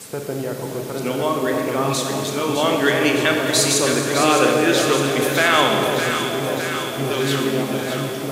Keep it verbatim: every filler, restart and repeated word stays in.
There's no longer any gospel. There's no longer any emphasis on the God of Israel to be found.